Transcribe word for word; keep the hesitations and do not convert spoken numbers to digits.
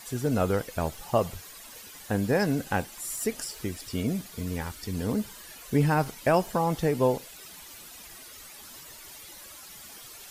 This is another Elf hub. And then at six fifteen in the afternoon, we have Elf Roundtable.